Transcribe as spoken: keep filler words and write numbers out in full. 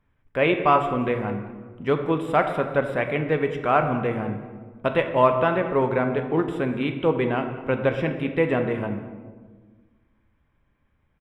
ਕਈ ਪਾਸ ਹੁੰਦੇ ਹਨ ਜੋ ਕੁੱਲ ਸੱਠ ਸੱਤਰ ਸੈਕਿੰਡ ਦੇ ਵਿਚਕਾਰ ਹੁੰਦੇ ਹਨ ਅਤੇ ਔਰਤਾਂ ਦੇ ਪ੍ਰੋਗਰਾਮ ਦੇ ਉਲਟ ਸੰਗੀਤ ਤੋਂ ਬਿਨਾਂ ਪ੍ਰਦਰਸ਼ਨ ਕੀਤੇ ਜਾਂਦੇ ਹਨ।